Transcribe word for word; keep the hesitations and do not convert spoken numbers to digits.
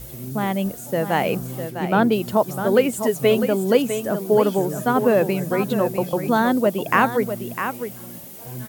Planning Survey. Eumundi tops the list as being the least affordable suburb in regional plan, where the average